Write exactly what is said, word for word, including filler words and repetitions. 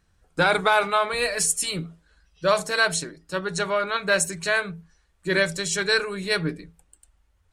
در برنامه استیم داوطلب شوید تا به جوانان دست کم گرفته شده روحیه بدیم.